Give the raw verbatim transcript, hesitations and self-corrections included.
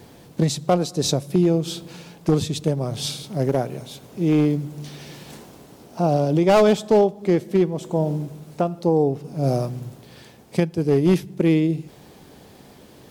principales desafíos de los sistemas agrarios. Y uh, ligado a esto que fuimos con tanto um, gente de I F P R I,